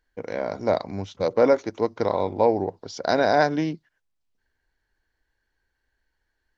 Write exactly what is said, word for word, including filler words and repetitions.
آه، لا، مستقبلك اتوكل على الله وروح، بس انا اهلي